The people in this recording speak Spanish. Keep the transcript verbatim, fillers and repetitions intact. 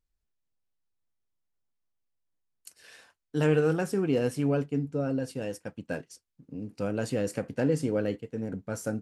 La verdad, la seguridad es igual que en todas las ciudades capitales. En todas las ciudades capitales igual hay que tener bastante